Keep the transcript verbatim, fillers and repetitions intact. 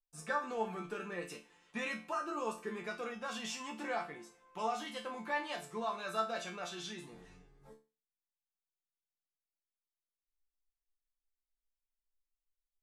с говном в интернете, перед подростками, которые даже еще не трахались. Положить этому конец – главная задача в нашей жизни.